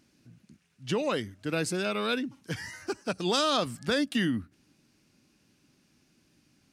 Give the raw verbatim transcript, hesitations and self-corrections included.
Joy. Did I say that already? Love. Thank you.